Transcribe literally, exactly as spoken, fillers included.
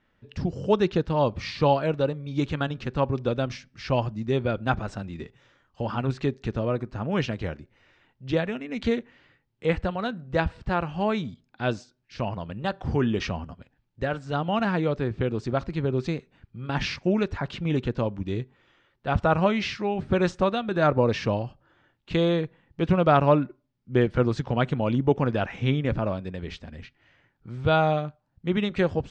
تو خود کتاب شاعر داره میگه که من این کتاب رو دادم شاه دیده و نپسندیده. خب هنوز که کتاب رو که تمومش نکردی. جریان اینه که احتمالاً دفترهایی از شاهنامه، نه کل شاهنامه، در زمان حیات فردوسی وقتی که فردوسی مشغول تکمیل کتاب بوده، دفترهایش رو فرستادن به دربار شاه که بتونه به هر حال به فردوسی کمک مالی بکنه در حین فراینده نوشتنش. و میبینیم که خب